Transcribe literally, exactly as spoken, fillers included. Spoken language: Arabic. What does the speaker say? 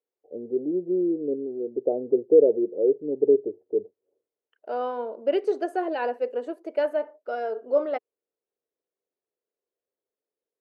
انجليزي من بتاع انجلترا بيبقى اسمه بريتش كده. اه بريتش ده سهل على فكرة، شفت كذا ك- جملة